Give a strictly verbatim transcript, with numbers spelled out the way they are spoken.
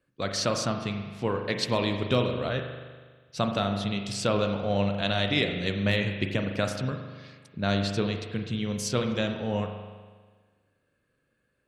like sell something for X value of a dollar, right? Sometimes you need to sell them on an idea, and they may have become a customer. Now you still need to continue on selling them on